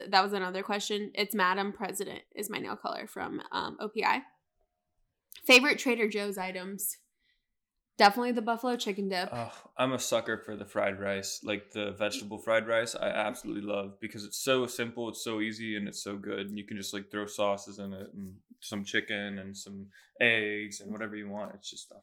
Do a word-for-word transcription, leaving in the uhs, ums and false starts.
that was another question. It's Madam President is my nail color from um, O P I. Favorite Trader Joe's items? Definitely the buffalo chicken dip. Oh, I'm a sucker for the fried rice, like the vegetable fried rice. I absolutely love because it's so simple, it's so easy, and it's so good. And you can just like throw sauces in it and some chicken and some eggs and whatever you want. It's just